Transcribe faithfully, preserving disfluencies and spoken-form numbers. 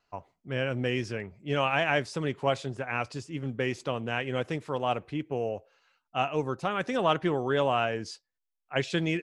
Oh, man, amazing. You know, I, I have so many questions to ask just even based on that. You know, I think for a lot of people uh, over time, I think a lot of people realize I shouldn't eat